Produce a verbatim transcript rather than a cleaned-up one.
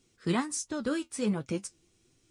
フランスとドイツへの鉄